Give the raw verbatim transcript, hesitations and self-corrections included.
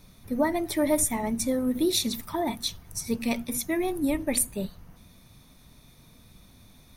The woman threw herself into a revision of college so she could experience university.